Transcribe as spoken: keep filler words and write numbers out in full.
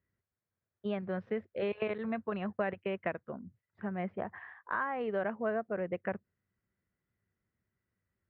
Y entonces él me ponía a jugar que de cartón. O sea, me decía, ay, Dora juega, pero es de cartón.